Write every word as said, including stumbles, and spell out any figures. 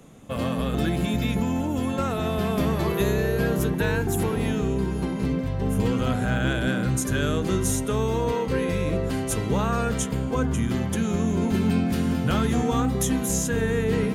Lihidi Hula is a dance for you, for the hands tell the story, so watch what you do. Now you want to say